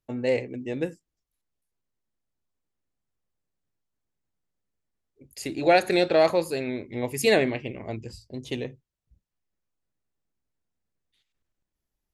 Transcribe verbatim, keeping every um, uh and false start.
¿Dónde? ¿Me entiendes? Sí, igual has tenido trabajos en, en oficina, me imagino, antes, en Chile.